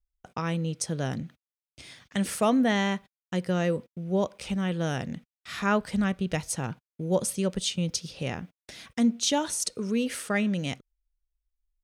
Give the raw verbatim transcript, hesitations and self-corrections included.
I need to learn. And from there, I go, what can I learn? How can I be better? What's the opportunity here? And just reframing it.